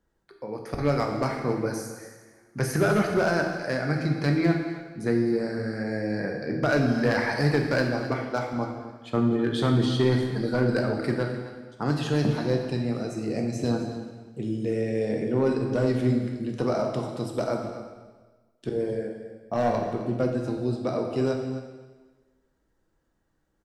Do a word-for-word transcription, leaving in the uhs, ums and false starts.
وأتفرّج على البحر وبس. بس بقى رُحت بقى أ أماكن تانية زي بقى الحتت بقى اللي على البحر الأحمر، شرم شرم الشيخ، الغردقة أو كده. عملت شوية حاجات تانية بقى زي إيه مثلًا ال اللي هو الdiving اللي أنت بقى بتغطس بقى ب آه، ب ببدلة الغوص بقى وكده.